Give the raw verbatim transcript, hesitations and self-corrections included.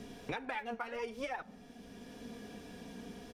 งั้นแบ่งกันไปเลยไอ้เหี้ย